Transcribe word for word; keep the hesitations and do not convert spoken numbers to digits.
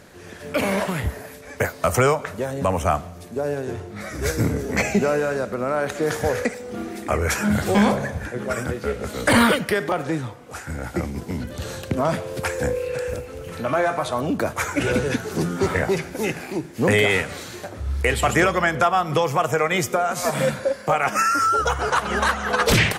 Venga, Alfredo, ya, ya. vamos a... Ya, ya, ya. Ya, ya, ya, perdona, es que, joder. A ver. Oh, el cuarenta y siete. ¿Qué partido? No, no me había pasado nunca. Nunca. Eh, el partido lo comentaban dos barcelonistas para...